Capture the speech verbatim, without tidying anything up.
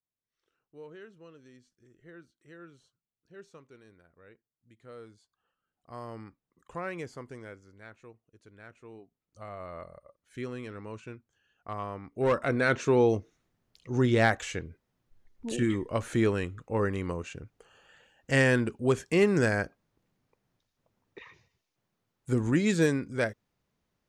Well, here's one of these. Here's here's here's something in that, right? Because um, crying is something that is natural. It's a natural uh, feeling and emotion, um, or a natural reaction to a feeling or an emotion. And within that, the reason that